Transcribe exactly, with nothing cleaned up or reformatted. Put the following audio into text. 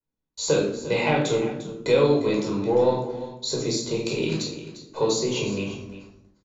So they had to go with a more sophisticated positioning.